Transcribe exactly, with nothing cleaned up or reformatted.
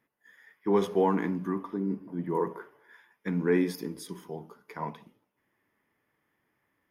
He was born in Brooklyn, New York, and raised in Suffolk County.